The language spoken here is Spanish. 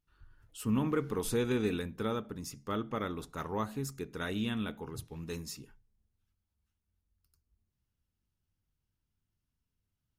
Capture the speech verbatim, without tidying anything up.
Su nombre procede de la entrada principal para los carruajes que traían la correspondencia.